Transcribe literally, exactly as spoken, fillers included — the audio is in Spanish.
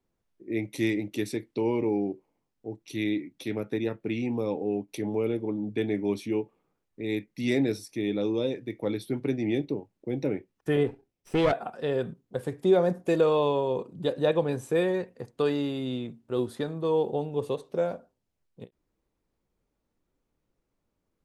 en qué, en qué sector o, o qué, qué materia prima o qué modelo de negocio eh, tienes, que la duda de, de cuál es tu emprendimiento. Cuéntame. Sí, sí, a- eh, efectivamente lo, ya, ya comencé, estoy produciendo hongos ostra. eh,